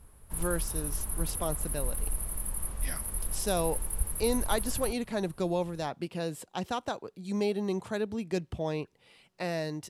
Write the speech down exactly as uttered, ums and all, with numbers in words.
versus responsibility. Yeah. So in, I just want you to kind of go over that, because I thought that w- you made an incredibly good point, and